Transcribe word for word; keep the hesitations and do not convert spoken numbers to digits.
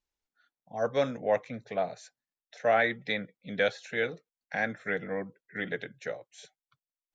Urban working class thrived in industrial and railroad related jobs.